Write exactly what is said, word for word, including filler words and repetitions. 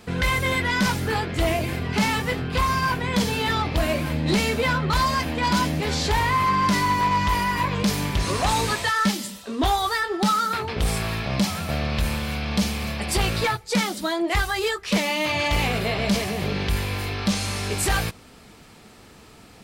Minute of the day, have it coming your way. Leave your mark, your cachet. Roll the dice more than once. Take your chance whenever you can. It's up.